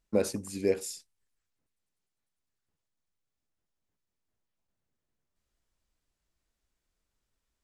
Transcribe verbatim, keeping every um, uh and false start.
assez diverses.